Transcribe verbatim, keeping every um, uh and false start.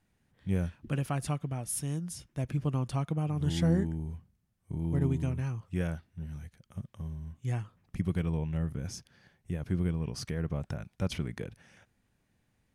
Yeah. But if I talk about sins that people don't talk about on a Ooh. shirt, Ooh. where do we go now? Yeah. And you're like, uh-oh. Yeah. People get a little nervous. Yeah, people get a little scared about that. That's really good.